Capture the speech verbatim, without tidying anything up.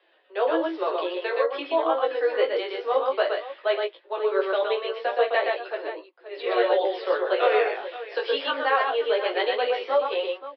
No, no one smoking. There were people on the crew that did smoke, but like, like when we were filming and stuff like that, you couldn't. It was really old sort of like. Oh, yeah. So he comes out and he's like, "Is anybody smoking?"